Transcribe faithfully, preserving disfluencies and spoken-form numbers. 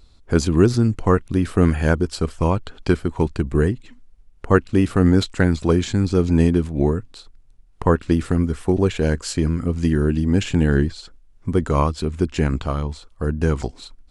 has arisen partly from habits of thought difficult to break, partly from mistranslations of native words, partly from the foolish axiom of the early missionaries, the gods of the Gentiles are devils.